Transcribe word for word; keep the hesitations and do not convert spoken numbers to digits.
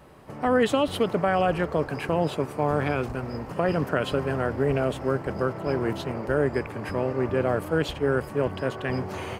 Our results with the biological control so far has been quite impressive. In our greenhouse work at Berkeley, we've seen very good control. We did our first year of field testing